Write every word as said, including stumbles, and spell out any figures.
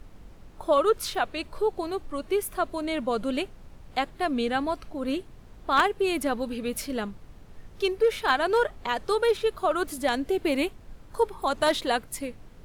খরচ সাপেক্ষ কোনো প্রতিস্থাপনের বদলে একটা মেরামত করেই পার পেয়ে যাব ভেবেছিলাম, কিন্তু সারানোর এত বেশি খরচ জানতে পেরে খুব হতাশ লাগছে।